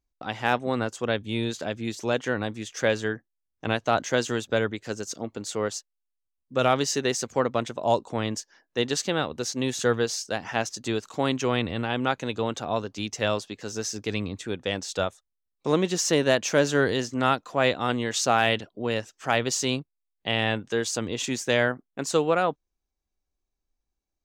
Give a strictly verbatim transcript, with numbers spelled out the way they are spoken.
I have one. That's what I've used. I've used Ledger and I've used Trezor, and I thought Trezor was better because it's open source. But obviously they support a bunch of altcoins. They just came out with this new service that has to do with CoinJoin, and I'm not going to go into all the details because this is getting into advanced stuff. But let me just say that Trezor is not quite on your side with privacy, and there's some issues there. And so what I'll